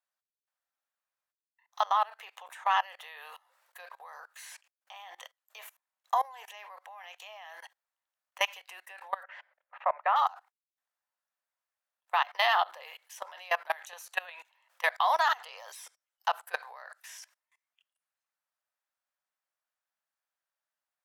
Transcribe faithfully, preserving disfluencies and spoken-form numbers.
A lot of people try to do good works, and if only they were born again, they could do good work from God. Right now, they, so many of them are just doing their own ideas of good works.